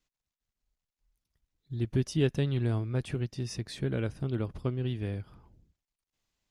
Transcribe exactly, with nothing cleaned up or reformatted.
Les petits atteignent leur maturité sexuelle à la fin de leur premier hiver.